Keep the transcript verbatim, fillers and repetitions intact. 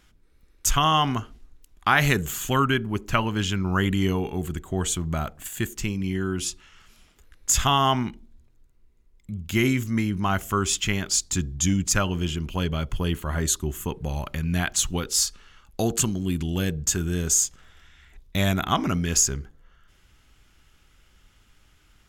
Tom, I had flirted with television and radio over the course of about fifteen years. Tom gave me my first chance to do television play-by-play for high school football, and that's what's ultimately led to this. And I'm going to miss him.